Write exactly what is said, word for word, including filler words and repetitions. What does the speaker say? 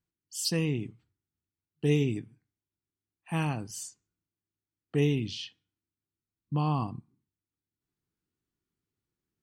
save, bathe, has, beige, mom.